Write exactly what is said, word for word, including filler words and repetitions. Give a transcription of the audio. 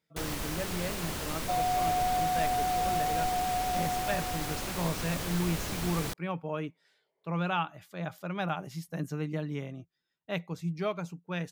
degli alieni, mentre un'altra persona che con te, questo collega, è esperto in queste cose e lui è sicuro che prima o poi troverà e, f- e affermerà l'esistenza degli alieni. Ecco, si gioca su questo.